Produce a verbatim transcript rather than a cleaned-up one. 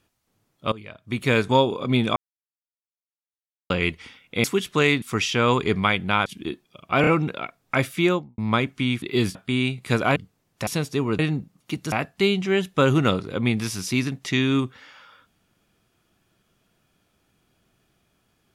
Oh yeah, because well, I mean, Switchblade and Switchblade for show, it might not. It, I don't. I feel might be is be because I that sense they were they didn't get that dangerous, but who knows? I mean, this is season two.